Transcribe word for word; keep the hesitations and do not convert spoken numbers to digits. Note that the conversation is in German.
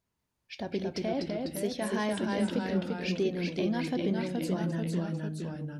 Stabilität, Stabilität Sicherheit, Sicherheit und Entwicklung stehen in enger Verbindung zueinander.